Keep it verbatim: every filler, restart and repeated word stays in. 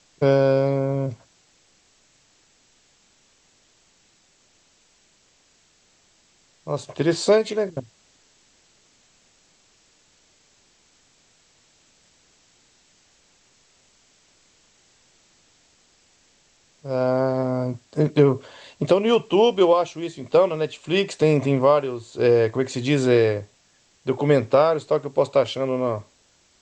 Uh, Nossa, interessante, né, cara? Ah, eu, então no YouTube eu acho isso, então, na Netflix tem, tem vários, é, como é que se diz, é, documentários, tal, que eu posso estar achando